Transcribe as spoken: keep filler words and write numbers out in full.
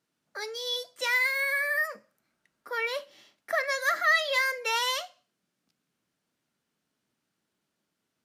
お兄ちゃん、これ、このご本読んで。